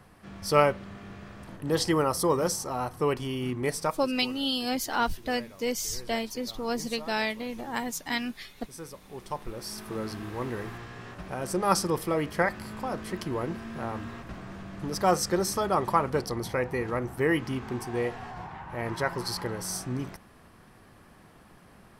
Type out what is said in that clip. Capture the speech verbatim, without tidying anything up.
So initially when I saw this, I thought he messed up. For many years after this digest was regarded as an... This is Autopolis, for those of you wondering. Uh, it's a nice little flowy track, quite a tricky one. Um, and this guy's going to slow down quite a bit on the straight there, run very deep into there, and Jackal's just going to sneak.